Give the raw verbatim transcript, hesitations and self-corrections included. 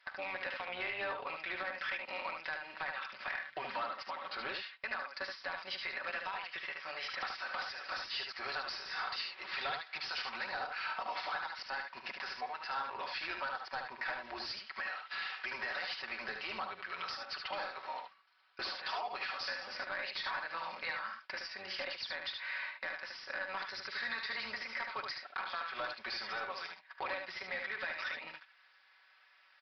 mit der Familie und Glühwein trinken und dann Weihnachten feiern. Und Weihnachtsmarkt natürlich. Genau, das darf nicht fehlen, aber da war ich bis jetzt noch nicht. Was, was, was ich jetzt gehört habe, ist, vielleicht gibt es das schon länger, aber auf Weihnachtsmärkten gibt es momentan oder auf vielen Weihnachtsmärkten keine Musik mehr. Wegen der Rechte, wegen der GEMA-Gebühren, das ist halt zu teuer geworden. Das ist doch traurig fast. Das ist aber echt schade. Warum? Ja, das finde ich echt strange. Ja, das äh, macht das Gefühl natürlich ein bisschen kaputt. Aber vielleicht ein bisschen selber singen. Oder ein bisschen mehr Glühwein trinken.